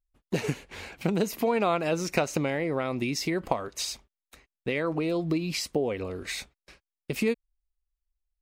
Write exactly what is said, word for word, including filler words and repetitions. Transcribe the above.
From this point on, as is customary around these here parts, there will be spoilers. If you